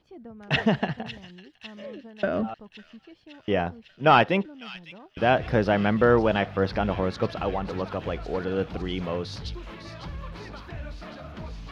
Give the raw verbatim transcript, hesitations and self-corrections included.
Oh. Yeah. No, I think that because I remember when I first got into horoscopes, I wanted to look up like what are the three most